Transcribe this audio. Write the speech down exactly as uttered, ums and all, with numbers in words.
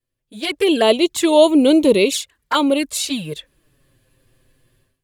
ییٚتہ للہِ چوو نُندٕ ریٚش امرٮ۪تھ شیٖر۔